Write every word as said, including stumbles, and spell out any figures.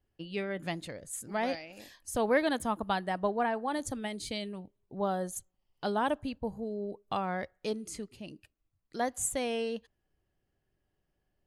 you're adventurous, right? right? So we're going to talk about that. But what I wanted to mention was a lot of people who are into kink. Let's say